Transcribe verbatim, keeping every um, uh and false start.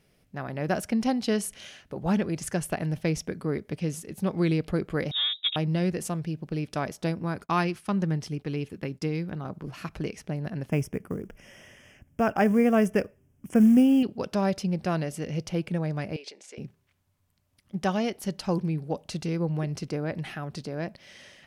Now, I know that's contentious, but why don't we discuss that in the Facebook group? Because it's not really appropriate. I know that some people believe diets don't work. I fundamentally believe that they do, and I will happily explain that in the Facebook group. But I realised that for me, what dieting had done is it had taken away my agency. Diets had told me what to do and when to do it and how to do it.